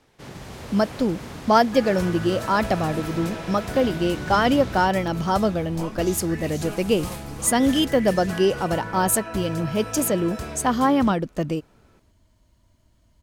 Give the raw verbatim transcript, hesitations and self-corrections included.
ಮತ್ತು ವಾದ್ಯಗಳೊಂದಿಗೆ ಆಟವಾಡುವುದು ಮಕ್ಕಳಿಗೆ ಕಾರ್ಯಕಾರಣ ಭಾವಗಳನ್ನು ಕಲಿಸುವುದರ ಜೊತೆಗೆ ಸಂಗೀತದ ಬಗ್ಗೆ ಅವರ ಆಸಕ್ತಿಯನ್ನು ಹೆಚ್ಚಿಸಲು ಸಹಾಯ ಮಾಡುತ್ತದೆ.